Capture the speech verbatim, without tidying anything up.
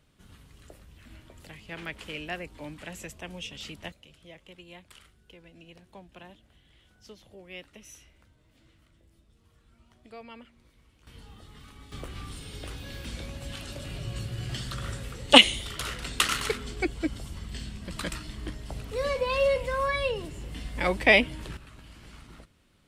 Traje a Maquela de compras, esta muchachita que ya quería que venir a comprar sus juguetes. Go, mamá. No, they are noise. Okay.